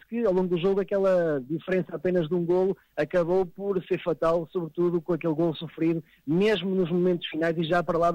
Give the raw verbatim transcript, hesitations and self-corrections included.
que ao longo do jogo aquela diferença apenas de um golo acabou por ser fatal, sobretudo com aquele golo sofrido, mesmo nos momentos finais e já para lá